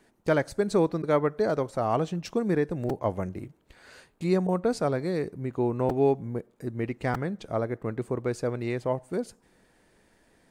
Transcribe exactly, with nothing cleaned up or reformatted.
చాలా ఎక్స్పెన్సివ్ అవుతుంది కాబట్టి అది ఒకసారి ఆలోచించుకొని మీరైతే మూవ్ అవ్వండి. కియా మోటార్స్ అలాగే మీకు నోవో మెడికామెంట్ అలాగే twenty four by seven A softwares